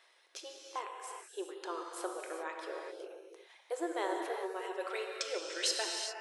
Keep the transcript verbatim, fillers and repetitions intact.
T X, he went on somewhat oracularly, is a man for whom I have a great deal of respect.